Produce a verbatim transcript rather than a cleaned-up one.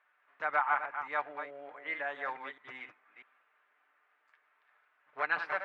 اتبع هديه إلى يوم الدين. ونستفيد